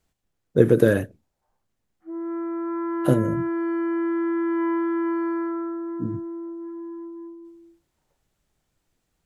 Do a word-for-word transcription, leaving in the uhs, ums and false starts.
对不对？嗯嗯